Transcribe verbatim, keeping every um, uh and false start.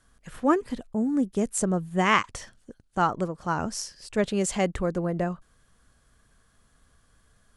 If one could only get some of that, thought Little Klaus, stretching his head toward the window.